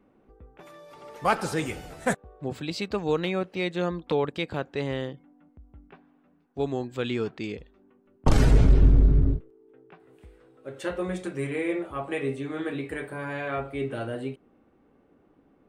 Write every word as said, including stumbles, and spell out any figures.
बात तो सही है। मुफलिसी तो वो नहीं होती है जो हम तोड़ के खाते हैं, वो मूंगफली होती है। अच्छा तो मिस्टर धीरेन, आपने रिज्यूमे में लिख रखा है आपके दादाजी